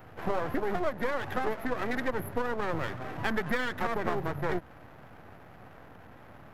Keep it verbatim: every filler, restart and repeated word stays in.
For three. You know Derek Cox, I'm going to give a spoiler alert. And the Derek Cox.